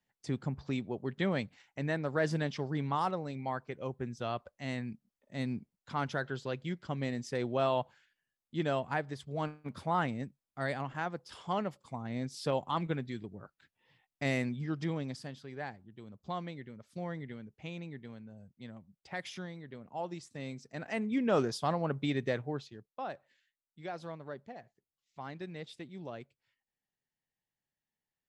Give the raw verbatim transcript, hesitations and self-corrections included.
to complete what we're doing. And then the residential remodeling market opens up, and, and contractors like you come in and say, well, you know, I have this one client. All right, I don't have a ton of clients, so I'm going to do the work. And you're doing essentially that. You're doing the plumbing, you're doing the flooring, you're doing the painting, you're doing the, you know, texturing, you're doing all these things. And, and you know this, so I don't want to beat a dead horse here, but you guys are on the right path. Find a niche that you like.